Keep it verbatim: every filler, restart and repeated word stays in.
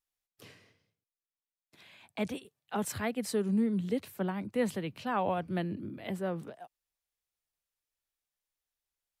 Er det at trække et pseudonym lidt for langt? Det er jeg slet ikke klar over, at man... altså